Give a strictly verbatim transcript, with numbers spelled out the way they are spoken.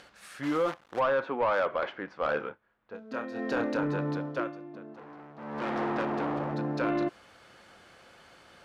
für Wire-to-Wire beispielsweise.